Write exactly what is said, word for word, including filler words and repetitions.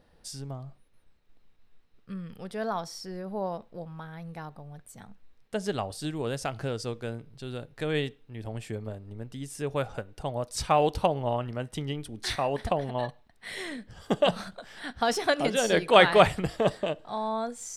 师吗？嗯，我觉得老师或我妈应该要跟我讲。但是老师如果在上课的时候跟就是各位女同学们，你们第一次会很痛哦，超痛哦，你们听清楚，超痛哦。好像有点奇怪，好像有点怪怪的。哦，